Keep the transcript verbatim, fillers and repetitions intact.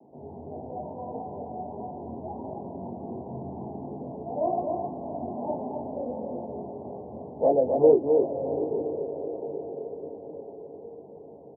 ولا